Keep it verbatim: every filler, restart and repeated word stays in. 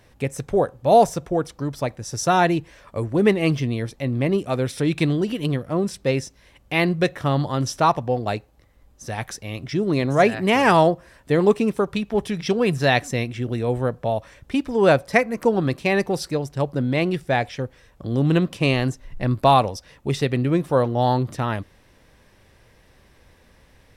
Get support. Ball supports groups like the Society of Women Engineers and many others so you can lead in your own space and become unstoppable like Zach's Aunt Julie. And exactly. right now, they're looking for people to join Zach's Aunt Julie over at Ball. People who have technical and mechanical skills to help them manufacture aluminum cans and bottles, which they've been doing for a long time.